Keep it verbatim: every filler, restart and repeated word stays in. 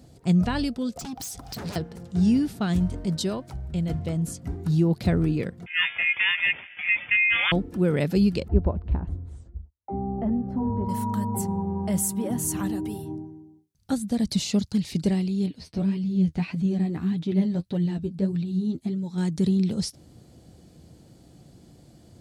and valuable tips to help you find a job and advance your career. Wherever you get your podcasts. أنتم برفقة إس بي إس عربي. أصدرت الشرطة الفيدرالية الأسترالية تحذيراً عاجلاً للطلاب الدوليين المغادرين لأستراليا